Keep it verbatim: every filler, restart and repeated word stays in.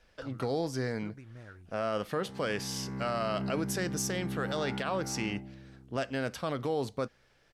goals in uh, the first place. Uh, I would say the same for L A Galaxy, letting in a ton of goals, but